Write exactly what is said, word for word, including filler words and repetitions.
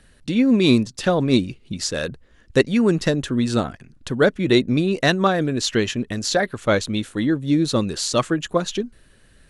"Do you mean to tell me," he said, "that you intend to resign, to repudiate me and my administration, and sacrifice me for your views on this suffrage question?"